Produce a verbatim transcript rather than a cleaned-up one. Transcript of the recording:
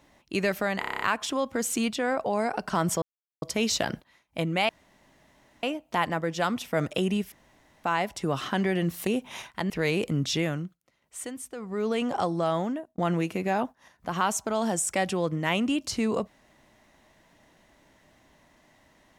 either for an actual procedure or a consultation. In May, that number jumped from eighty-five to one hundred fifty and three in June. Since the ruling alone one week ago, the hospital has scheduled ninety-two